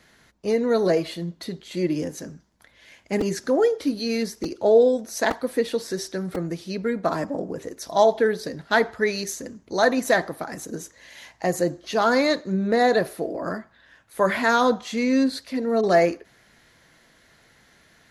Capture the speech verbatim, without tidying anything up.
in relation to Judaism. And he's going to use the old sacrificial system from the Hebrew Bible with its altars and high priests and bloody sacrifices as a giant metaphor for how Jews can relate